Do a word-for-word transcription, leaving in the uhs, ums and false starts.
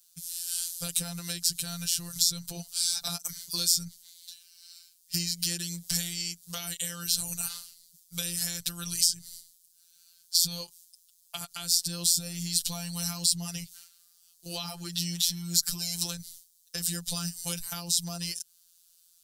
That kind of makes it kind of short and simple. Uh, listen, he's getting paid by Arizona. They had to release him. So, I, I still say he's playing with house money. Why would you choose Cleveland if you're playing with house money?